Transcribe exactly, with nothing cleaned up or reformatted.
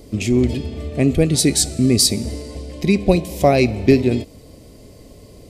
injured and twenty-six missing. three point five billion